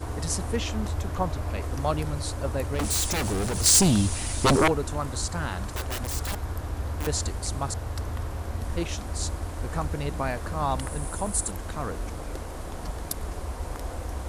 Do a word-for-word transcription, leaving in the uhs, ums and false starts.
It is sufficient to contemplate the monuments of their great struggle with the sea in order to understand that mystics must have patience, accompanied by a calm and constant courage.